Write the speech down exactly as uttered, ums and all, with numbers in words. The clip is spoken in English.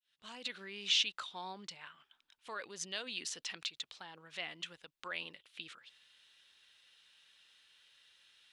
By degrees she calmed down, for it was no use attempting to plan revenge with a brain at fever.